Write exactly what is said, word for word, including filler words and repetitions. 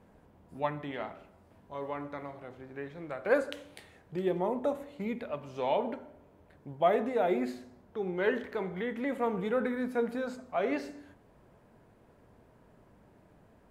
one T R or one ton of refrigeration, that is the amount of heat absorbed by the ice to melt completely from zero degrees Celsius ice